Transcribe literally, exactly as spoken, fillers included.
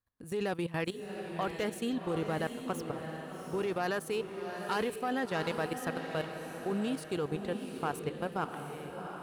ضلع وہاڑی اور تحصیل بورے والا کا قصبہ بورے والا سے عارف والہ جانے والی سڑک پر انیس کلومیٹر کے فاصلے پر واقع ہے۔